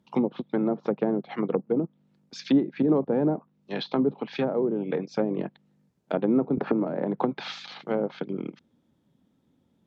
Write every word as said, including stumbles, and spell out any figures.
تكون مبسوط من نفسك يعني وتحمد ربنا. بس في في نقطة هنا يعني الشيطان بيدخل فيها أوي للإنسان يعني، لأن أنا كنت في الم... يعني كنت في في ال...